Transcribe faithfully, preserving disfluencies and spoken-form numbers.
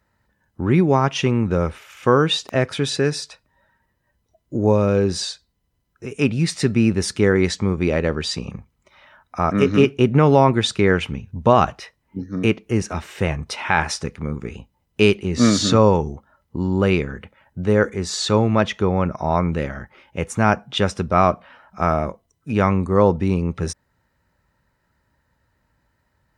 Rewatching the first Exorcist was, it used to be the scariest movie I'd ever seen. Uh, mm-hmm. it, it, it no longer scares me, but mm-hmm. it is a fantastic movie. It is mm-hmm. so layered. There is so much going on there. It's not just about a young girl being possessed.